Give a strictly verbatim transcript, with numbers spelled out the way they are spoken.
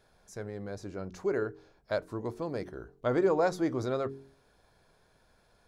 Send me a message on Twitter at Frugal Filmmaker. My video last week was another